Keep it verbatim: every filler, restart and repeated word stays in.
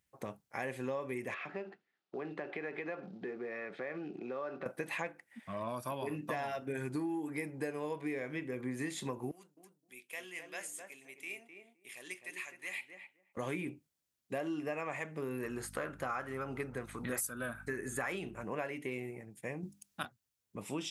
طب عارف اللي هو بيضحكك وانت كده كده ب- ب- فاهم اللي هو انت بتضحك، اه طبعا وانت طبعا. بهدوء جدا وهو بيعمل ما بيبذلش مجهود، بيتكلم بس كلمتين يخليك تضحك ضحك رهيب. ده ال- ده انا بحب الستايل بتاع عادل امام جدا في يا الضحك. سلام. الزعيم هنقول عليه تاني يعني فاهم، آه، ما فيهوش